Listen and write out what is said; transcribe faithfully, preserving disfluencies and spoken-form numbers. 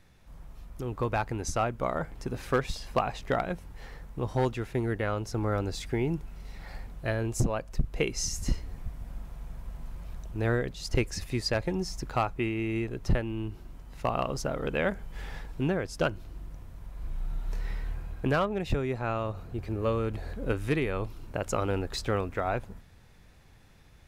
Then we'll go back in the sidebar to the first flash drive. We'll hold your finger down somewhere on the screen and select paste. And there it just takes a few seconds to copy the ten files that were there. And there, it's done. And now I'm going to show you how you can load a video that's on an external drive.